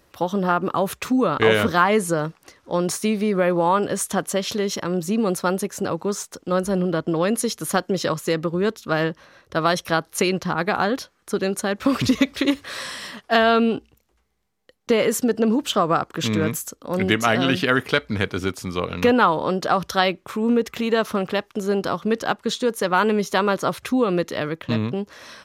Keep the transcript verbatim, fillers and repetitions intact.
gesprochen haben, auf Tour, ja, auf Reise. Und Stevie Ray Vaughan ist tatsächlich am siebenundzwanzigsten August neunzehnhundertneunzig, das hat mich auch sehr berührt, weil da war ich gerade zehn Tage alt zu dem Zeitpunkt irgendwie, ähm, der ist mit einem Hubschrauber abgestürzt. Mhm. Und, in dem eigentlich äh, Eric Clapton hätte sitzen sollen. Ne? Genau, und auch drei Crewmitglieder von Clapton sind auch mit abgestürzt. Er war nämlich damals auf Tour mit Eric Clapton. Mhm.